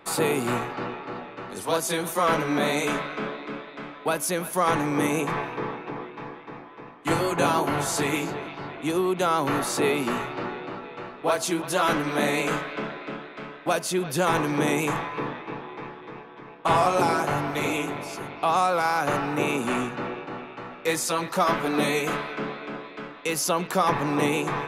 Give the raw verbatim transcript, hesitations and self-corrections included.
See, is what's in front of me, what's in front of me. You don't see, you don't see what you done to me, what you done to me. All I need, all I need is some company, is some company.